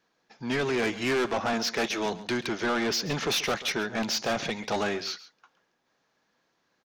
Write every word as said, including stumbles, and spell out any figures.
nearly a year behind schedule due to various infrastructure and staffing delays.